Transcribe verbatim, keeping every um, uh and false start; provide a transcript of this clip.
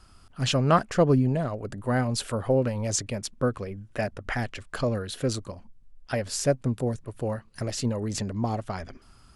I shall not trouble you now with the grounds for holding as against Berkeley that the patch of color is physical. I have set them forth before, and I see no reason to modify them.